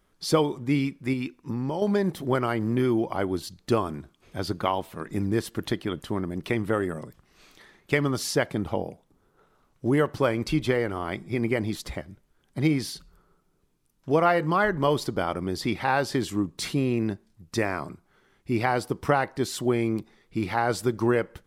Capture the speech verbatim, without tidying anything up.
So the the moment when I knew I was done as a golfer in this particular tournament came very early. Came on the second hole. We are playing, T J and I, and again, he's ten. And he's, what I admired most about him is he has his routine down. He has the practice swing. He has the grip.